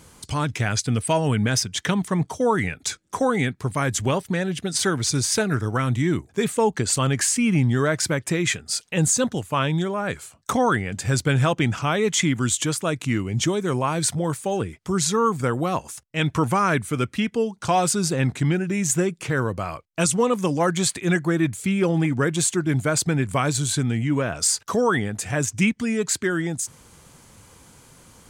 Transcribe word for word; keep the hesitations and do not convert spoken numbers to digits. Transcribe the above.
Podcast and the following message come from Corient. Corient provides wealth management services centered around you. They focus on exceeding your expectations and simplifying your life. Corient has been helping high achievers just like you enjoy their lives more fully, preserve their wealth, and provide for the people, causes, and communities they care about. As one of the largest integrated fee-only registered investment advisors in the U S, Corient has deeply experienced